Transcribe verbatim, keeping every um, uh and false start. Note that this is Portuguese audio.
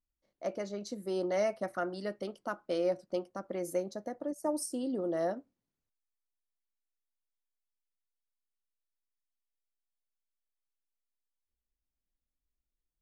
É que a gente vê, né, que a família tem que estar perto, tem que estar presente, até para esse auxílio, né?